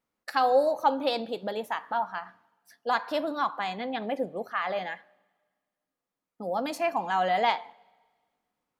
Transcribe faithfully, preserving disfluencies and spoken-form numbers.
เขาคอมเพลนผิดบริษัทเปล่าคะล็อตที่เพิ่งออกไปนั่นยังไม่ถึงลูกค้าเลยนะหนูว่าไม่ใช่ของเราแล้วแหละ